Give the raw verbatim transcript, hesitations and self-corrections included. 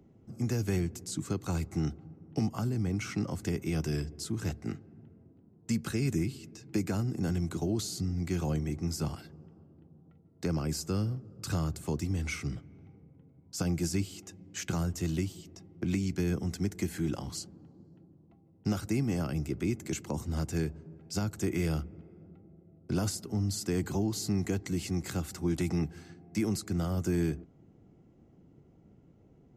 in der Welt zu verbreiten, um alle Menschen auf der Erde zu retten. Die Predigt begann in einem großen, geräumigen Saal. Der Meister trat vor die Menschen. Sein Gesicht strahlte Licht, Liebe und Mitgefühl aus. Nachdem er ein Gebet gesprochen hatte, sagte er: Lasst uns der großen göttlichen Kraft huldigen, die uns Gnade